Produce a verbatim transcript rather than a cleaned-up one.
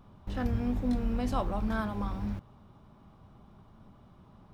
ฉันคงไม่สอบรอบหน้าแล้วมั้ง